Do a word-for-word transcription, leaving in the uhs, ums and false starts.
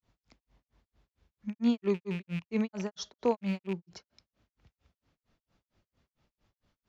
Не любим. Ты меня за что меня любить?